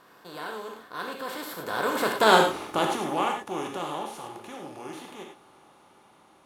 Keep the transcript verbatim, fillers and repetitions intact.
यातून आमी कशे सुदारूंक शकतात ताची वाट पळयता हांव सामकें उमळशिकें.